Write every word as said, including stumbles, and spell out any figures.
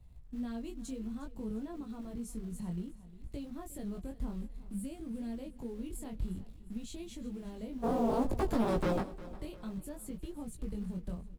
नावीत जेव्हा कोरोना महामारी सुरू झाली तेव्हा सर्वप्रथम जे रुग्णालय कोविडसाठी विशेष रुग्णालय म्हणून नियुक्त करण्यात आले ते आमचं सिटी हॉस्पिटल होतं।